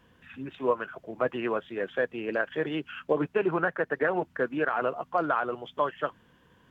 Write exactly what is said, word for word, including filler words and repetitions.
السيسي ومن حكومته وسياساته إلى آخره، وبالتالي هناك تجاوب كبير على الأقل على المستوى الشخصي